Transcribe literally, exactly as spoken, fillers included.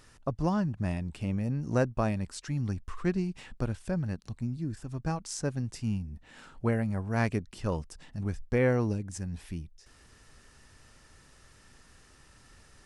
A blind man came in, led by an extremely pretty but effeminate-looking youth of about seventeen, wearing a ragged kilt and with bare legs and feet.